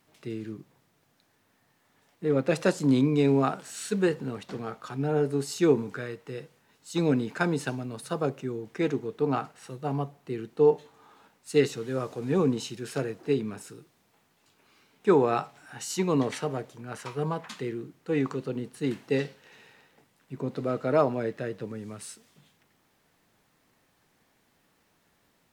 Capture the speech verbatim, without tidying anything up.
ている。私たち人間はすべての人が必ず死を迎えて、死後に神様の裁きを受けることが定まっていると聖書ではこのように記されています。今日は死後の裁きが定まっているということについて御言葉から思いたいと思います。